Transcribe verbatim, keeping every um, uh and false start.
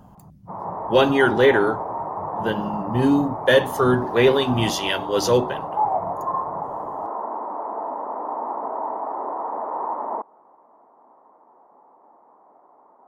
One year later, the New Bedford Whaling Museum was opened.